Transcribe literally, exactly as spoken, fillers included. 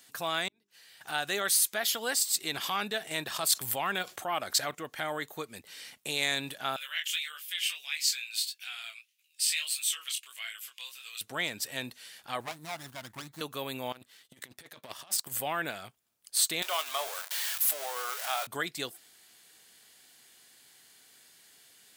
Klein. Uh, they are specialists in Honda and Husqvarna products, outdoor power equipment. And uh, they're actually your official licensed um, sales and service provider for both of those brands. And uh, right now they've got a great deal going on. You can pick up a Husqvarna stand-on mower for a great deal.